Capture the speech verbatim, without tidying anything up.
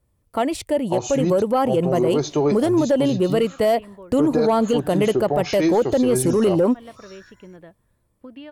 கனிஷ்கர் எப்படி வருவார் என்பதை முதன் முதலில் விவரித்த துன்ஹுவாங்கில் கண்டெடுக்கப்பட்ட கோத்தனிய சுருளிலும்